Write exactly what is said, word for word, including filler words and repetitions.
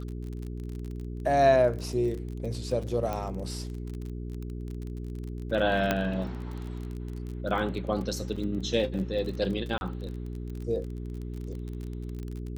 Eh, sì, penso Sergio Ramos. Per, eh, per anche quanto è stato vincente e determinante. Sì.